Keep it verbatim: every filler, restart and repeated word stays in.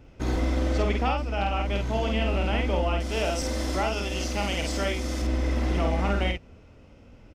So because of that, I've been pulling in at an angle like this, rather than just coming a straight, you know, one hundred eighty